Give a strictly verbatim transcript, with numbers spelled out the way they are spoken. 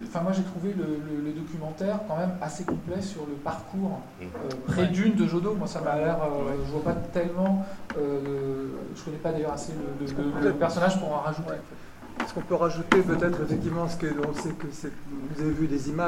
Enfin, moi j'ai trouvé le, le, le documentaire quand même assez complet sur le parcours euh, pré-dune de Jodo. Moi ça m'a l'air, euh, je vois pas tellement, euh, je connais pas d'ailleurs assez le, le, le, le personnage pour en rajouter. Est-ce qu'on peut rajouter peut-être effectivement ce que on sait que c'est, vous avez vu des images.